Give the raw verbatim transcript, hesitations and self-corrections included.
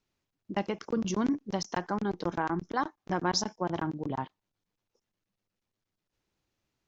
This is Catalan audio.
D'aquest conjunt destaca una torre ampla de base quadrangular.